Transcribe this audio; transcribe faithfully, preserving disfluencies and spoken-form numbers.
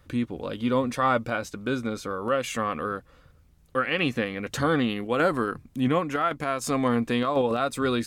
people. Like, you don't drive past a business or a restaurant or or anything, an attorney, whatever. You don't drive past somewhere and think, oh, well, that's really